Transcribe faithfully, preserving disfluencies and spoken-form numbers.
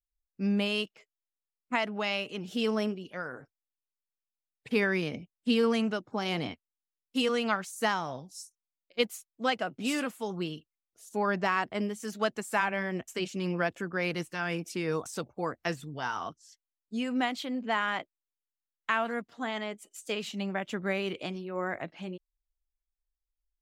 make headway in healing the earth, period. Healing the planet, healing ourselves. It's like a beautiful week for that. And this is what the Saturn stationing retrograde is going to support as well. You mentioned that outer planets stationing retrograde, in your opinion,